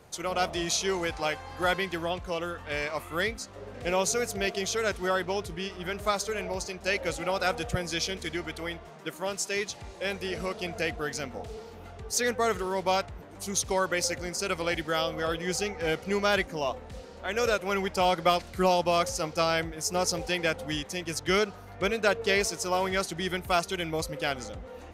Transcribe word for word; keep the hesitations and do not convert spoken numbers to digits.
So we don't have the issue with like grabbing the wrong color uh, of rings. And also it's making sure that we are able to be even faster than most intake because we don't have the transition to do between the front stage and the hook intake, for example. Second part of the robot, to score basically, instead of a Lady Brown, we are using a pneumatic claw. I know that when we talk about claw box sometimes it's not something that we think is good, but in that case it's allowing us to be even faster than most mechanisms.